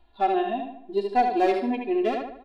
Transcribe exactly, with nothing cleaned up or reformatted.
खाना है जिसका ग्लाइसेमिक इंडेक्स